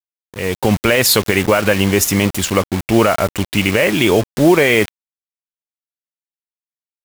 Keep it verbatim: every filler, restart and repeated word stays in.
eh, complesso che riguarda gli investimenti sulla cultura a tutti i livelli, oppure